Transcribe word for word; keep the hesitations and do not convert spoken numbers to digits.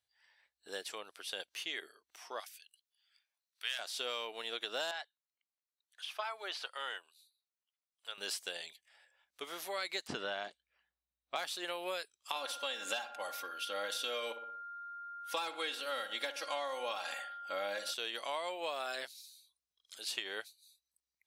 and then two hundred percent pure profit. But yeah, so when you look at that, there's five ways to earn on this thing. But before I get to that, actually, you know what? I'll explain that part first, alright? So, five ways to earn. You got your R O I, alright? So your R O I is here.